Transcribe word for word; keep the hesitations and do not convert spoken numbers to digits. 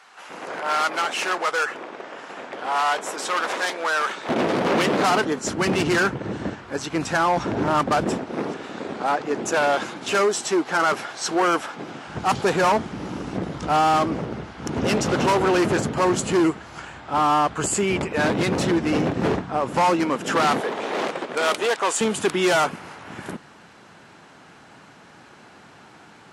Uh, I'm not sure whether uh, it's the sort of thing where the wind caught it. It's windy here, as you can tell, uh, but uh, it uh, chose to kind of swerve up the hill um, into the cloverleaf as opposed to uh, proceed uh, into the uh, volume of traffic. The vehicle seems to be uh,